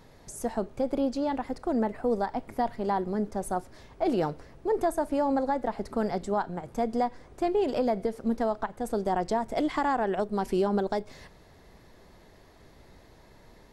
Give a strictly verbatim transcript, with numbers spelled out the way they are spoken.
السحب تدريجيا راح تكون ملحوظة أكثر خلال منتصف اليوم. منتصف يوم الغد راح تكون أجواء معتدلة تميل إلى الدفء، متوقع تصل درجات الحرارة العظمى في يوم الغد